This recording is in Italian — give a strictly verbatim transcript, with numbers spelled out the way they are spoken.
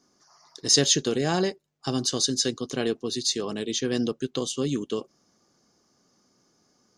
L'esercito reale avanzò senza incontrare opposizione, ricevendo piuttosto aiuto.